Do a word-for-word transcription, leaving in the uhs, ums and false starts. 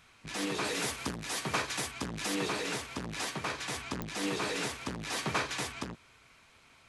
Music. Music. Music.